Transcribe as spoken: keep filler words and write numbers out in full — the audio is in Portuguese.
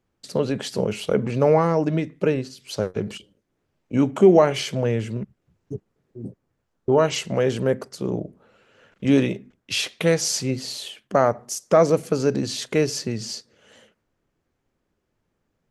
questões e questões, percebes? Não há limite para isso, percebes? E o que eu acho mesmo, eu acho mesmo é que tu, Yuri, esquece isso, pá, se estás a fazer isso, esquece isso.